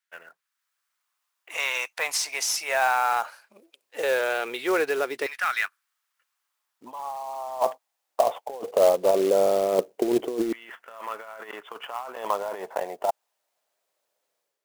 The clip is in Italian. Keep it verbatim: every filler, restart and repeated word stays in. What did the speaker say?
Bene. E pensi che sia eh, migliore della vita in Italia? Ma ascolta, dal punto di vista magari sociale, magari sai, in Italia